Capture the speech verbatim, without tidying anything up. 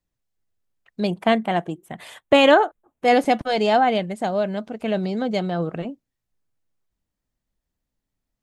Me encanta la pizza. Pero, pero se podría variar de sabor, ¿no? Porque lo mismo ya me aburre.